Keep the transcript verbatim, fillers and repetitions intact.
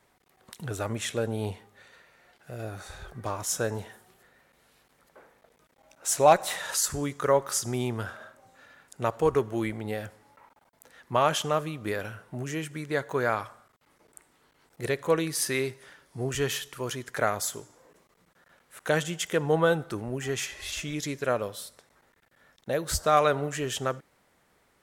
zamyšlení báseň. Slaď svůj krok s mým, napodobuj mě. Máš na výběr, můžeš být jako já. Kdekoliv jsi, můžeš tvořit krásu. V každičkém momentu můžeš šířit radost. Neustále můžeš nabízet